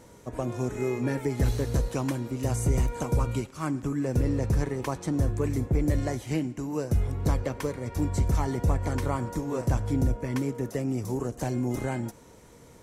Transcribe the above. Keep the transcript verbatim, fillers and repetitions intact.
අපං හොරෝ මැවේ යටට ගමන් විලාසය ඇත්ත වගේ කණ්ඩුල මෙල්ල කරේ වචන වලින් පෙන්නලයි හෙන්ඩුව තඩබර පුංචි කාලේ පටන් රණ්ඩුව දකින්න බෑ නේද දැන් ඒ හොරතල් මුරන්